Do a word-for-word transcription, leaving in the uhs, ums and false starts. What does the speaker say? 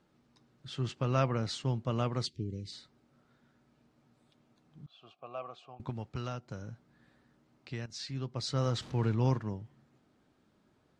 Sus palabras son palabras puras. Sus palabras son como plata que han sido pasadas por el horno.